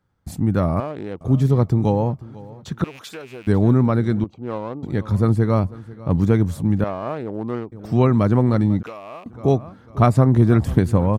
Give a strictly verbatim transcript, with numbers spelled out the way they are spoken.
있습니다. 예, 고지서 같은 거 체크를 확실히 하셔야 돼요. 오늘 만약에 놓치면 예, 가산세가 아, 무지하게 붙습니다. 예, 오늘 구월 마지막 날이니까 꼭 가상 계좌를 통해서